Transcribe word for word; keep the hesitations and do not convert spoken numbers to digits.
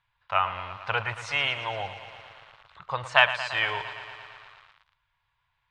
там традиційну концепцію